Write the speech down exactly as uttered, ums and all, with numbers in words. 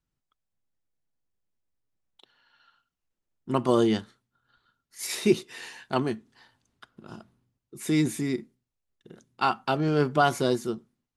No podía. Sí, a mí, ah, sí, sí, a, a mí me pasa eso.